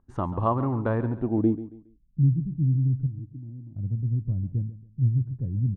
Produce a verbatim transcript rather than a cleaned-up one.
സംഭാവന ഉണ്ടായിരുന്നിട്ട് കൂടി നികുതി കിഴിവുകൾക്ക് ആവശ്യമായ മാനദണ്ഡങ്ങൾ പാലിക്കാൻ ഞങ്ങൾക്ക് കഴിഞ്ഞില്ല.